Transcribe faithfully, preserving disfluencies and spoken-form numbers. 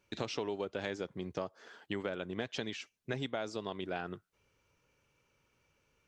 Itt hasonló volt a helyzet, mint a Juve elleni meccsen is. Ne hibázzon a Milán.